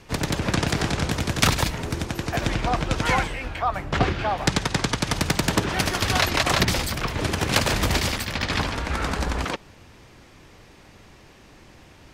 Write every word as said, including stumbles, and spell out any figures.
Enemy cluster strike incoming. Take cover.